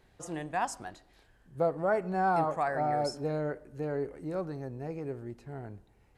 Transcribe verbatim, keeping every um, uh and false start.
It's an investment. But right now, in prior years. Uh, they're, they're yielding a negative return.